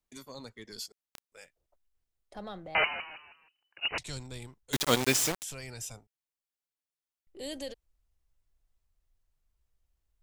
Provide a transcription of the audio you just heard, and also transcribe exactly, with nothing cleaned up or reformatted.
falan da kaydediyorsun. Tamam be. üç öndeyim. üç öndesin. Sıra yine sen. Iğdır.